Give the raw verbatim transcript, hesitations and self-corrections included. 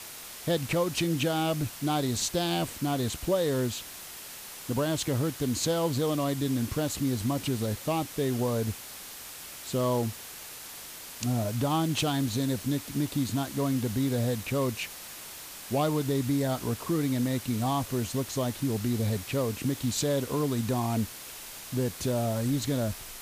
head coaching job, not his staff, not his players. Nebraska hurt themselves. Illinois didn't impress me as much as I thought they would. So uh, Don chimes in, if Nick, Mickey's not going to be the head coach, why would they be out recruiting and making offers? Looks like he will be the head coach. Mickey said early, Don, that uh, he's going to